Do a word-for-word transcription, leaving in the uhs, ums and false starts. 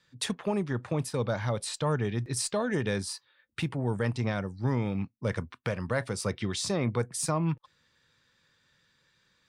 To one of your points, though, about how it started, it, it started as people were renting out a room, like a bed and breakfast, like you were saying, but some